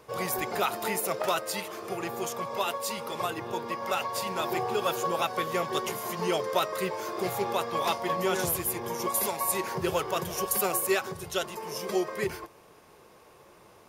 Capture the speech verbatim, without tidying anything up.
Prise des cartes très sympathiques pour les fausses compathies, comme à l'époque des platines. Avec le ref je me rappelle bien, toi tu finis en bad trip. Confonds pas ton rap et le mien, je sais c'est toujours censé. Des rôles pas toujours sincères, c'est déjà dit toujours O P.